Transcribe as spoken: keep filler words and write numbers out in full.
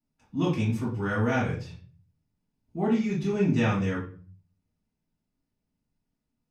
Looking for Brer Rabbit. What are you doing down there,